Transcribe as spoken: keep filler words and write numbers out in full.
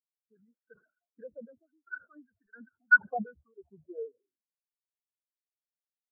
Queria saber suas impressões desse grande clube de cobertura que o Diego.